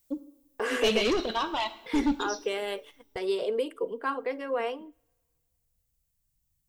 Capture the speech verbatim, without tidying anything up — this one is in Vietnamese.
Kỳ nghỉ của tụi nó mà. Ok, tại vì em biết cũng có một cái cái quán